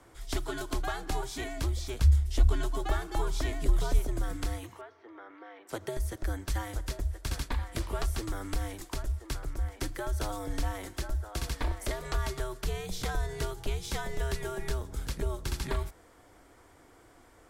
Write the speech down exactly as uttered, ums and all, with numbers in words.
Shokoloko bang bullshit, bullshit. Shokoloko bang bullshit. You crossing my mind for the second time. You crossing my mind. The girls are online. Send my location, location, lo lo lo lo lo.